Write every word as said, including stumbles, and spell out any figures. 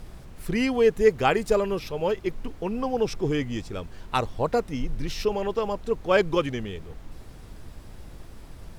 ফ্রিওয়েতে গাড়ি চালানোর সময় একটু অন্যমনস্ক হয়ে গিয়েছিলাম আর হঠাৎই দৃশ্যমানতা মাত্র কয়েক গজ নেমে এলো।